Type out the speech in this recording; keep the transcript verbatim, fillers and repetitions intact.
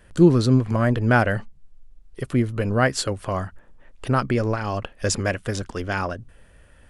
Dualism of mind and matter, if we've been right so far, cannot be allowed as metaphysically valid.